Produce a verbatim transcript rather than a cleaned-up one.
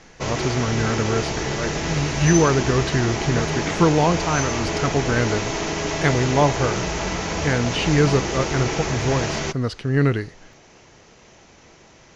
Autism or neurodiversity. Like, you are the go-to keynote speaker. For a long time, it was Temple Grandin, and we love her. And she is a, a, an important voice in this community.